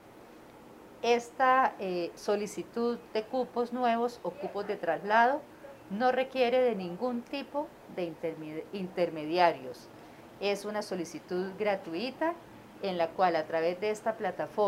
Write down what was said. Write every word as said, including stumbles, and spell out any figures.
Esta eh, solicitud de cupos nuevos o cupos de traslado no requiere de ningún tipo de intermed- intermediarios. Es una solicitud gratuita en la cual a través de esta plataforma